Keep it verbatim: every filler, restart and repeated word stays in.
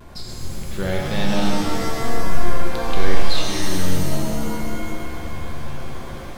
Drag Venom, go to